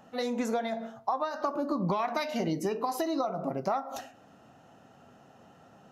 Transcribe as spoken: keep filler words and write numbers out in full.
Increase गर्ने। अब तपाईको गर्दाखेरि चाहिँ कसरी गर्नु पर्यो त